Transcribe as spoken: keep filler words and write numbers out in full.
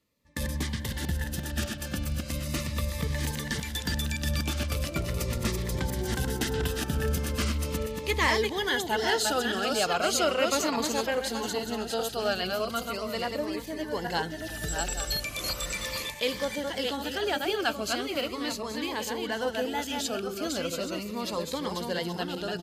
¿Qué tal? Buenas tardes, soy Noelia Barroso. Repasamos en los próximos diez minutos toda la información de la provincia de Cuenca. El, el concejal de Hacienda, José Ángel Gómez Buendía, ha asegurado que la disolución de los organismos autónomos del Ayuntamiento de